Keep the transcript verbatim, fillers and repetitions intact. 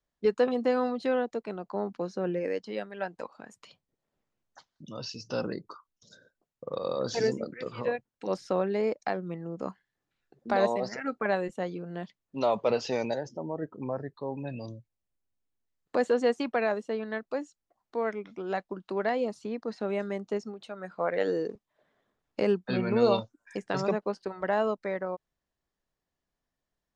Yo también tengo mucho rato que no como pozole, de hecho ya me lo antojaste. No, sí está rico. Oh, sí Pero se me sí prefiero antojó. el pozole al menudo. ¿Para No, cenar o para desayunar? no, para desayunar está más rico, más rico un menudo. Pues o sea, sí, para desayunar, pues por la cultura y así, pues obviamente es mucho mejor el, el El menudo. menudo. Es Estamos que acostumbrados, pero